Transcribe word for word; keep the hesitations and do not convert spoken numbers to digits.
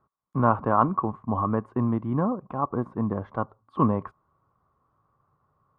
Nach der Ankunft Mohammeds in Medina gab es in der Stadt zunächst